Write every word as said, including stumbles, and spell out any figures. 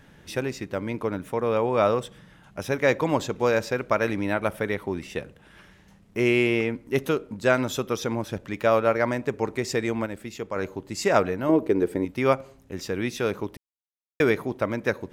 y también con el Foro de Abogados acerca de cómo se puede hacer para eliminar la feria judicial. Eh, esto ya nosotros hemos explicado largamente por qué sería un beneficio para el justiciable, ¿no? Que en definitiva el servicio de justicia debe justamente a justicia